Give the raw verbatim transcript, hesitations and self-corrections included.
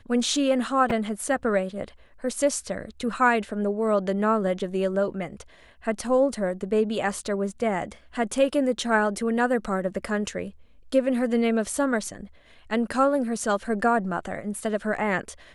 When she and Houghton had separated, her sister, to hide from the world the knowledge of the elopement, had told her the baby Esther was dead, had taken the child to another part of the country, given her the name of Summerson, and calling herself her godmother instead of her aunt,